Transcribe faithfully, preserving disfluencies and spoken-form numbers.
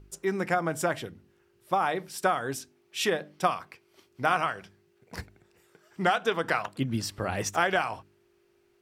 in the comment section. Five stars, shit talk. Not hard. Not difficult. You'd be surprised. I know.